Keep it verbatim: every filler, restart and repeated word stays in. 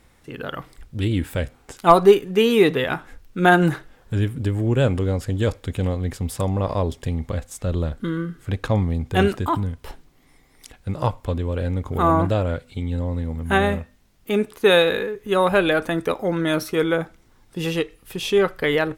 sida då. Det är ju fett. Ja, det, det är ju det. Men det, det vore ändå ganska gött att kunna liksom samla allting på ett ställe. Mm. För det kan vi inte en riktigt app. Nu. En app hade ju varit ännu coolare, ja. Men där har jag ingen aning om hur man Nej, gör. Inte jag heller. Jag tänkte om jag skulle försöka, försöka hjälpa